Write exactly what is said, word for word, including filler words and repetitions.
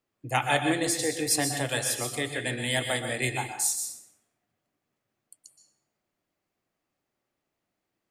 The administrative center is located in nearby Merrylands.